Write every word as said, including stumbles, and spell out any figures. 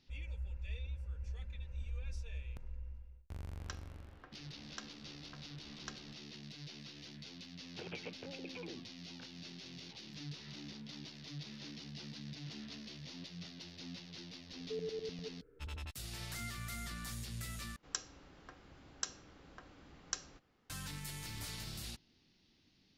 Beautiful day for trucking in the U S A.